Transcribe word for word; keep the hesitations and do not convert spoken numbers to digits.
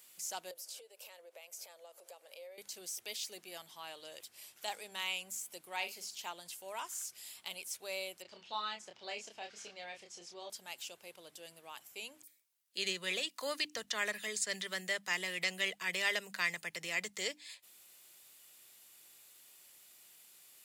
suburbs to the Canterbury-Bankstown local government area to especially be on high alert. That remains the greatest challenge for us, and it's where the compliance, the police are focusing their efforts as well to make sure people are doing the right thing. இதேவேளை Covid தொற்றாளர்கள் சென்று வந்த பல இடங்கள் அடையாளம் காணப்பட்டதை அடுத்து